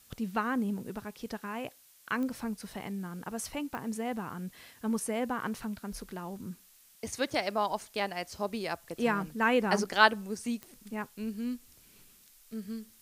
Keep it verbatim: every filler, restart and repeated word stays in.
auch die Wahrnehmung über Raketerei angefangen zu verändern. Aber es fängt bei einem selber an. Man muss selber anfangen, dran zu glauben. Es wird ja immer oft gern als Hobby abgetan. Ja, leider. Also gerade Musik. Ja. Mhm. Mhm.